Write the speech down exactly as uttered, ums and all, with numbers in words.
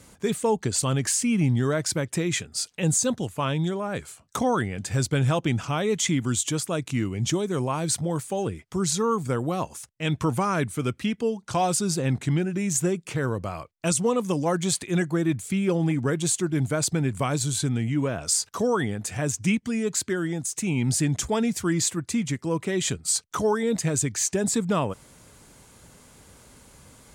They focus on exceeding your expectations and simplifying your life. Corient has been helping high achievers just like you enjoy their lives more fully, preserve their wealth, and provide for the people, causes, and communities they care about. As one of the largest integrated fee-only registered investment advisors in the U S, Corient has deeply experienced teams in twenty-three strategic locations. Corient has extensive knowledge.